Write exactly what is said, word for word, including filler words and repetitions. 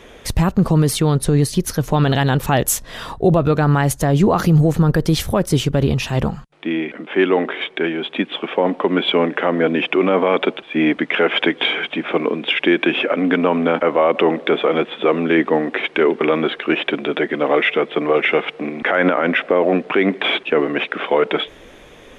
Expertenkommission zur Justizreform in Rheinland-Pfalz. Oberbürgermeister Joachim Hofmann-Göttich freut sich über die Entscheidung. Die Empfehlung der Justizreformkommission kam ja nicht unerwartet. Sie bekräftigt die von uns stetig angenommene Erwartung, dass eine Zusammenlegung der Oberlandesgerichte und der Generalstaatsanwaltschaften keine Einsparung bringt. Ich habe mich gefreut, dass